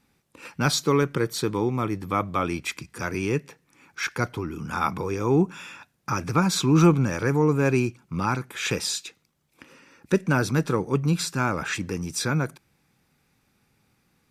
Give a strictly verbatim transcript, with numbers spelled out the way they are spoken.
Na stole pred sebou mali dva balíčky kariet, škatuľu nábojov a dva služobné revolvery Mark šesť. pätnásť metrov od nich stála šibenica, na